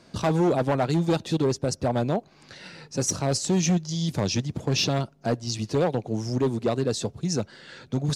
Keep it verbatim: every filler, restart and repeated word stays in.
travaux avant la réouverture de l'espace permanent. Ça sera ce jeudi, enfin jeudi prochain à dix-huit heures, donc on voulait vous garder la surprise. Donc vous